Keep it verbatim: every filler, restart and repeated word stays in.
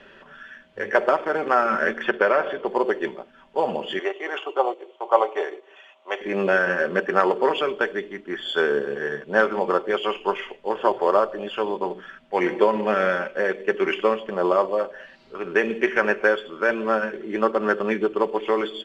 ε, κατάφερε να ξεπεράσει το πρώτο κύμα. Όμως η διαχείριση στο καλοκαίρι, στο καλοκαίρι με την, ε, με την αλλοπρόσαλη τακτική της ε, Νέας Δημοκρατίας ως προς, όσο αφορά την είσοδο των πολιτών ε, ε, και τουριστών στην Ελλάδα, δεν υπήρχαν τεστ, δεν γινόταν με τον ίδιο τρόπο σε όλες τις